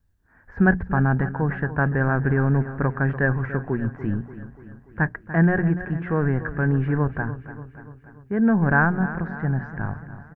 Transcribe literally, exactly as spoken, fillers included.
Smrt pana de Cocheta byla v Lyonu pro každého šokující. Tak energický člověk plný života jednoho rána prostě nestal.